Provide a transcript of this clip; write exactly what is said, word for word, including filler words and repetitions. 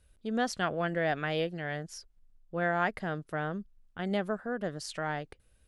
You must not wonder at my ignorance. Where I come from, I never heard of a strike.